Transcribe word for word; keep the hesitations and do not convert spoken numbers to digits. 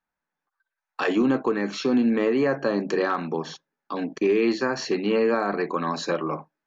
Hay una conexión inmediata entre ambos, aunque ella se niega a reconocerlo.